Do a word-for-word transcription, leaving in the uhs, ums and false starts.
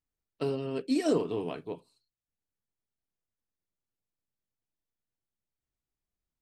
呃，一二我都有玩过。